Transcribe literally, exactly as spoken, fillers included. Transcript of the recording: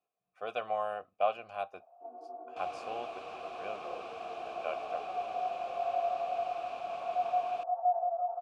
Furthermore, Belgium had, the, had sold the railroad to the Dutch government.